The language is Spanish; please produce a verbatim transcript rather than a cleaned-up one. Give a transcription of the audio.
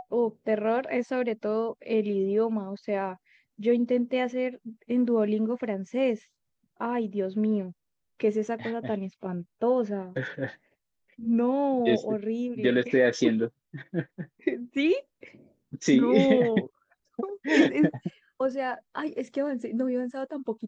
O terror es sobre todo el idioma, o sea, yo intenté hacer en Duolingo francés. Ay, Dios mío, ¿qué es esa cosa tan espantosa? No, Yo, estoy- yo lo horrible. estoy haciendo. ¿Sí? Sí. No. Es, es- o sea, ay, es que avancé, no había avanzado tan poquito